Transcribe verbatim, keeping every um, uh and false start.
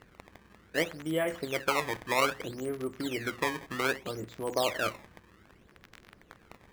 S B I Singapore has launched a new rupee remittance mode on its mobile app.